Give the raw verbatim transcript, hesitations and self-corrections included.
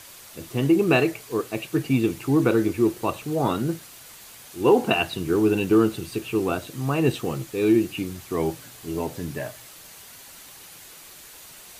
Attending a medic or expertise of two or better gives you a plus one. Low passenger with an endurance of six or less, minus one. Failure to achieve the throw results in death.